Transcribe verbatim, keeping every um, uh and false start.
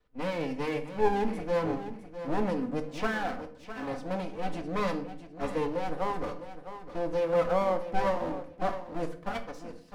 Nay, they threw into them women with child, and as many aged men as they laid hold of, till they were all filled up with carcasses.